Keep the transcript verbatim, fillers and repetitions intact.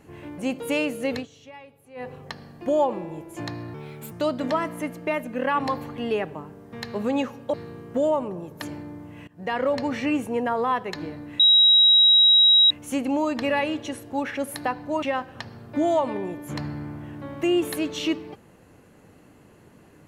Детей завещайте, помните. сто двадцать пять граммов хлеба, в них помните. Дорогу жизни на Ладоге, седьмую героическую Шостаковича помните. Тысячи